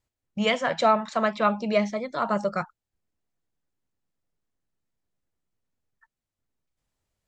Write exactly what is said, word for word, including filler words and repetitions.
Dia sa- cuam- sama cuanki biasanya tuh apa tuh Kak?